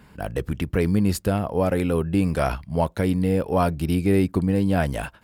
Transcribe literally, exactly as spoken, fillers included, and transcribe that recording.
na Deputy Prime Minister wa Raila Odinga mwaka-inĩ wa ngiri igĩrĩ ikũmi na inyanya